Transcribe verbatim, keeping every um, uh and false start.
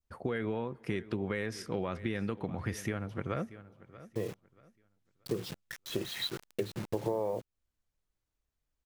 juego que tú ves o vas viendo cómo gestionas, ¿verdad? Sí, sí, sí, sí, sí. Es un poco